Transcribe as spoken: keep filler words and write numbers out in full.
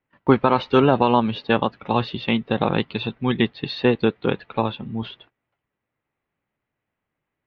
Kui pärast õlle valamist jäävad klaasi seintele väikesed mullid, siis seetõttu, et klaas on must.